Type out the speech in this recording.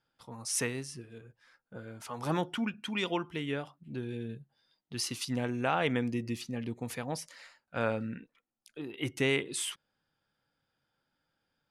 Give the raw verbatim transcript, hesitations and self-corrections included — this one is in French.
quatre-vingt-seize, heu heu, enfin vraiment tous l tous les role players de de ces finales-là et même des des finales de conférence, hem, é étaient sous